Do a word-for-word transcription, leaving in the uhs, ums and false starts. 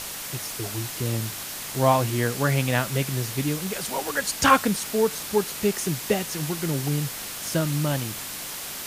It's the weekend. We're all here. We're hanging out, making this video. And guess what? We're just talking sports, sports picks and bets, and we're going to win some money.